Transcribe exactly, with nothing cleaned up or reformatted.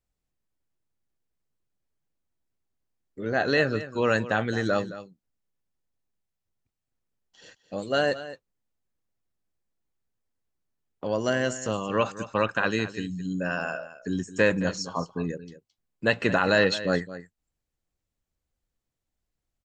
لا، ليه في الكورة؟ انت عامل ايه الاول؟ والله. والله يا اسطى، رحت اتفرجت عليه في ال... في الاستاد نفسه حرفيا. نكد عليا شوية.